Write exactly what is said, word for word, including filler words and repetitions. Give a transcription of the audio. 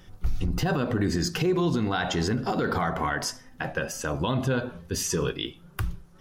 Inteva produces cables and latches and other car parts at the Salonta facility.